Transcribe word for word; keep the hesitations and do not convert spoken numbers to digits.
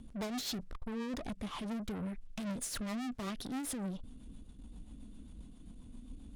Then she pulled at the heavy door, and it swung back easily.